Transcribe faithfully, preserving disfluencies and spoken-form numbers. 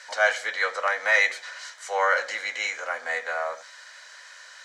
montage video that I made for a D V D that I made. Uh,